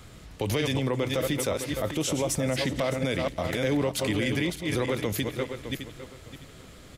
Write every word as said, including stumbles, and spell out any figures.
Pod vedením Roberta Fica. A kto sú vlastne naši partneri a európski lídri s Robertom Ficom?